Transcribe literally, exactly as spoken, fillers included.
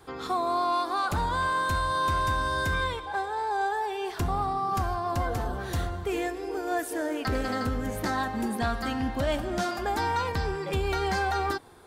Hò ơi ơi hò, tiếng mưa rơi đều dạt dào tình quê hương mến yêu.